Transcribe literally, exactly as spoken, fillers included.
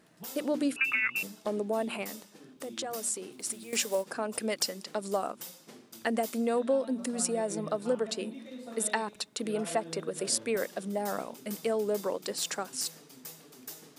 It will be on the one hand, that jealousy is the usual concomitant of love, and that the noble enthusiasm of liberty is apt to be infected with a spirit of narrow and illiberal distrust.